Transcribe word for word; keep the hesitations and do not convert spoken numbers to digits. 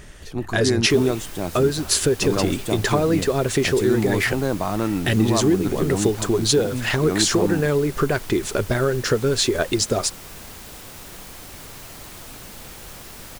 As in Chile, owes its fertility entirely to artificial irrigation, and it is really wonderful to observe how extraordinarily productive a barren traversia is thus.